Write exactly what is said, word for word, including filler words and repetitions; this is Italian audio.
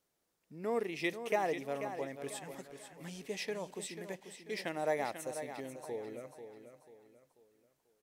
Non ricercare di fare una buona impressione, ma, ma gli piacerò così. Mi pi- Io c'ho una ragazza, si in call,